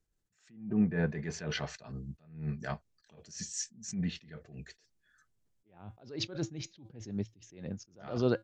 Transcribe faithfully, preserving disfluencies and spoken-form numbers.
Findung der der Gesellschaft an. Dann ja, ich glaube, das ist ist 'n wichtiger Punkt. Ja, also ich würde es nicht zu pessimistisch sehen insgesamt. Ja. Also